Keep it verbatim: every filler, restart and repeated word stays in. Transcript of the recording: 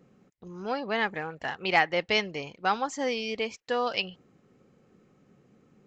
Muy buena pregunta. Mira, depende. Vamos a dividir esto en